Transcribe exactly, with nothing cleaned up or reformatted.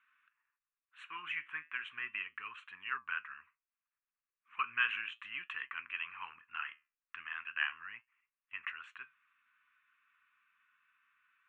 Suppose you think there's maybe a ghost in your bedroom. What measures do you take on getting home at night? Demanded Amory, interested.